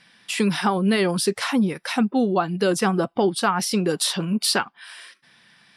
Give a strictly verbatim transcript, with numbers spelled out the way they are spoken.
讯还有内容是看也看不完的这样的爆炸性的成长。